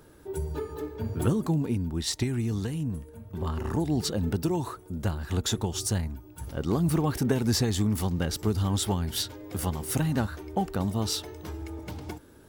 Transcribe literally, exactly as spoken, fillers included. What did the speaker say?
Welkom in Wisteria Lane, waar roddels en bedrog dagelijkse kost zijn. Het lang verwachte derde seizoen van Desperate Housewives. Vanaf vrijdag op Canvas.